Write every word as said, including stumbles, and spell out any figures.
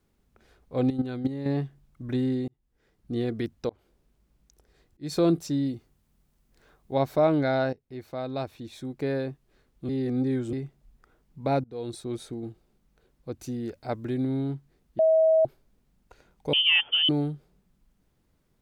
Oni nyamie bli nie bito isonti wafanga efalafi suke ba don soso oti abrinu